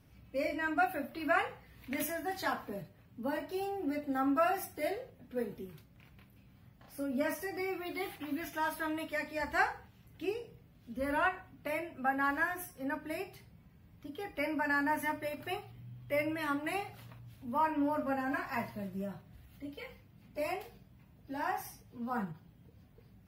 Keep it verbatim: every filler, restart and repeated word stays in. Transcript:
Page number fifty-one. This is the chapter working with numbers till twenty. So yesterday we did, previous class में हमने क्या किया था कि there are ten bananas in a plate. ठीक है, ten bananas है प्लेट में, ten में हमने one more banana ऐड कर दिया. ठीक है, ten plus one